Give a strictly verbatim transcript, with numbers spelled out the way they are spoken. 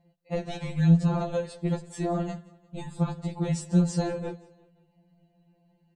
è di libertà la respirazione, infatti questo serve